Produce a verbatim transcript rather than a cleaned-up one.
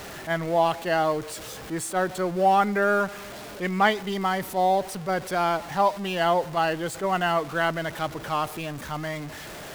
and walk out. You start to wander. It might be my fault, but uh, help me out by just going out, grabbing a cup of coffee and coming.